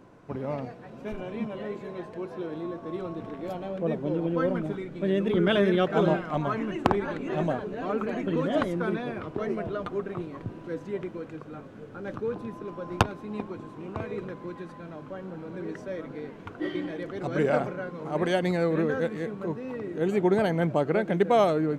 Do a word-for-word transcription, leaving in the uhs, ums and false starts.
முடியும் சார். நிறைய நல்ல விஷயங்கள் ஸ்போர்ட்ஸ்ல வெளியில தெரிய வந்துட்டு இருக்கு. ஆனா வந்து கொஞ்சம் கொஞ்சம் சொல்லிருக்கீங்க. எந்திரிங்க மேல எந்திரிங்க. ஆமா ஆமா சொல்லிருக்கீங்க. ஆமா ஆல்ரெடி கோச்சஸ்க்கான அப்பாயின்ட்மென்ட்லாம் போட்டுருக்கீங்க. இப்போ எஸ்டிஏடி கோச்சஸ்லாம். ஆனா கோச்சஸ்ல பாத்தீங்கன்னா சீனியர் கோச்சஸ் முன்னாடி இருந்த கோச்சஸ்க்கான அப்பாயின்ட்மென்ட் வந்து மிஸ் ஆயிருக்கு அப்படி நிறைய பேர் வருத்தப்படுறாங்க. அப்படியே நீங்க ஒரு எழுதி கொடுங்க, நான் என்னன்னு பார்க்குறேன். கண்டிப்பாக